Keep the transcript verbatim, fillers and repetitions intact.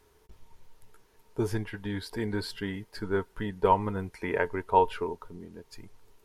This introduced industry to the predominantly agricultural community.